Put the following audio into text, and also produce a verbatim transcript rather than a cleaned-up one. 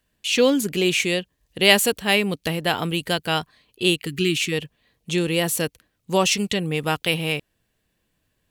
شؤلز glacier ریاستہائے متحدہ امریکا کا ایک گلیشیر جو ریاست واشنگٹن میں واقع ہے۔